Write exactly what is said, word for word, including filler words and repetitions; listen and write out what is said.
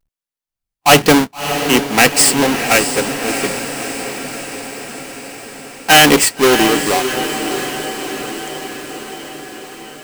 item keep maximum item open and explore your block.